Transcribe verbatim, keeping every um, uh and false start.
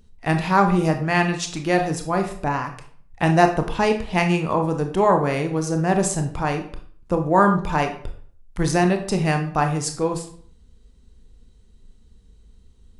and how he had managed to get his wife back, and that the pipe hanging over the doorway was a medicine pipe, the worm pipe, presented to him by his ghost.